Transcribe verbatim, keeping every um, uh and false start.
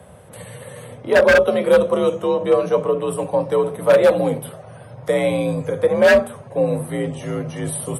E agora eu estou migrando para o YouTube, onde eu produzo um conteúdo que varia muito. Tem entretenimento, com vídeo de